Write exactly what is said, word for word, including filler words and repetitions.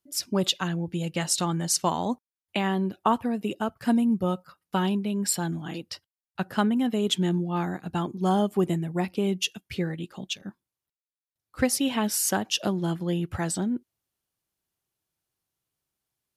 which I will be a guest on this fall, and author of the upcoming book, Finding Sunlight, a coming-of-age memoir about love within the wreckage of purity culture. Chrissy has such a lovely presence.